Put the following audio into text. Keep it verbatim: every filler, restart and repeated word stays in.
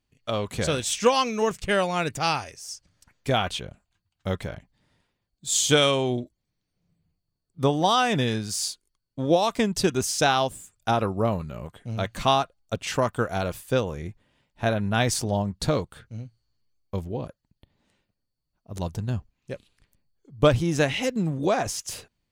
Okay. So, strong North Carolina ties. Gotcha. Okay. So, the line is, walking to the south out of Roanoke, mm-hmm. I caught a trucker out of Philly, had a nice long toke. Mm-hmm. Of what? I'd love to know. Yep. But he's a heading west